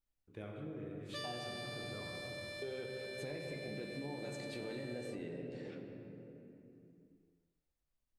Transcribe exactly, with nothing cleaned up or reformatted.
Perdu et je sais pas, ça me fait un peu peur. Euh, c'est vrai que c'est complètement. Là, ce que tu relèves, là, c'est